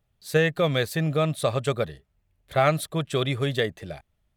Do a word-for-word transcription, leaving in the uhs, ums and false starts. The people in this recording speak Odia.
ସେ ଏକ ମେସିନ୍ ଗନ୍ ସହଯୋଗରେ ଫ୍ରାନ୍ସକୁ ଚୋରି ହୋଇ ଯାଇଥିଲା ।